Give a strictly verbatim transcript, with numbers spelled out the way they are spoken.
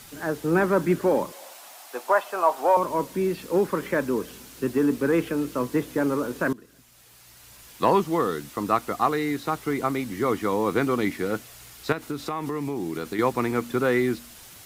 As never before, the question of war or peace overshadows the deliberations of this General Assembly. Those words from Doctor Ali Satri Amid Jojo of Indonesia set the somber mood at the opening of today's